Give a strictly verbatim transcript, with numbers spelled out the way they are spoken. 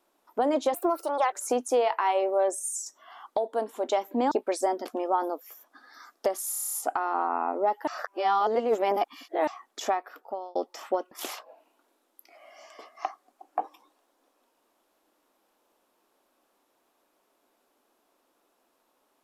When I just moved to New York City, I was open for Jeff Mills. He presented me one of this uh, record, you know, Lily Rain track called What.